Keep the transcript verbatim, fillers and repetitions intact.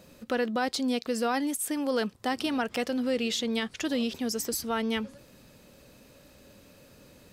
Передбачені як візуальні символи, так і маркетингове рішення щодо їхнього застосування.